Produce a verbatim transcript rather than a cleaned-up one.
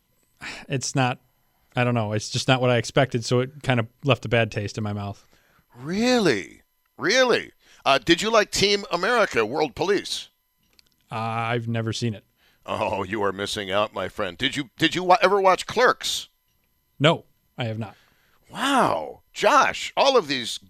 it's not, I don't know. It's just not what I expected. So it kind of left a bad taste in my mouth. Really? Really? Uh, did you like Team America, World Police? Uh, I've never seen it. Oh, you are missing out, my friend. Did you did you ever watch Clerks? No, I have not. Wow. Josh, all of these